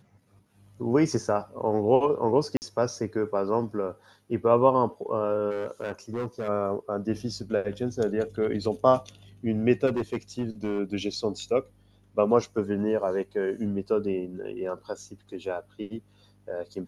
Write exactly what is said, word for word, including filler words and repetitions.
Oui, c'est ça. En gros, en gros, ce qui se passe, c'est que, par exemple, il peut y avoir un, euh, un client qui a un, un défi supply chain, c'est-à-dire qu'ils n'ont pas une méthode effective de, de gestion de stock. Ben, moi, je peux venir avec une méthode et, une, et un principe que j'ai appris, euh, qui me